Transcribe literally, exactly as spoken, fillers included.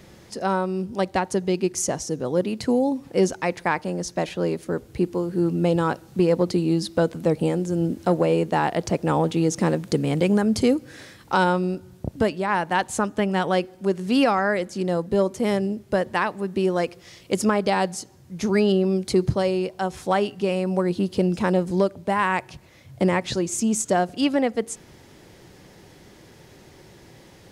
Um, like that's a big accessibility tool, is eye tracking, especially for people who may not be able to use both of their hands in a way that a technology is kind of demanding them to. Um, but yeah, that's something that, like with V R, it's, you know, built in, but that would be like, it's my dad's dream to play a flight game where he can kind of look back and actually see stuff, even if it's